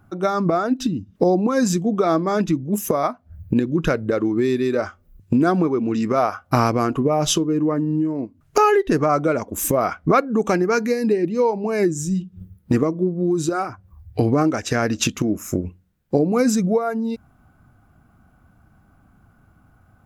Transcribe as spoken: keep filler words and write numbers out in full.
Agamba nti omwezi gugamba nti gufa ne gutadda lubeerera. Namwe bwe muliba abantu baasoberwa nnyo. Baali tebaagala kufa. Badduka ne bagenda eri omwezi ne bagubuuza obanga kyali kituufu. Omwezi gwanyi